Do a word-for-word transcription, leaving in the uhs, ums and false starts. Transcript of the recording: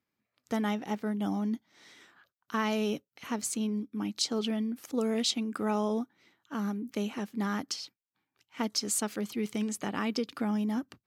than I've ever known. I have seen my children flourish and grow. Um, they have not had to suffer through things that I did growing up.